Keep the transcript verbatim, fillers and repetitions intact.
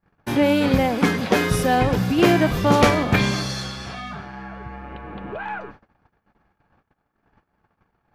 Feeling so beautiful.